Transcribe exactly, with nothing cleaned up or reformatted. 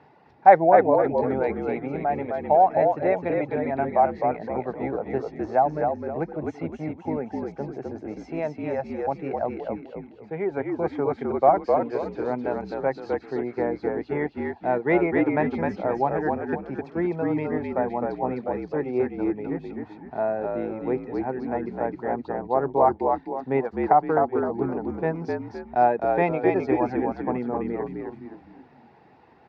Hi everyone, welcome to New Egg T V. My name is Paul, and today I'm going to be doing an unboxing and overview of this Zalman liquid C P U cooling system. This is the C N P S twenty L Q Q. So here's a closer look at the box, and just to run down the specs for you guys over here. Uh, the radiator dimensions are one hundred fifty-three millimeters by one twenty by thirty-eight millimeters. Uh, the weight is one hundred ninety-five grams on water block. It's made of copper with aluminum fins. Uh, the fan you get is a one hundred twenty millimeter.